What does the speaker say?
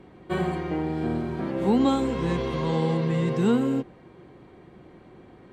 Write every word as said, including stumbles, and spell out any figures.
Vous m'avez promis de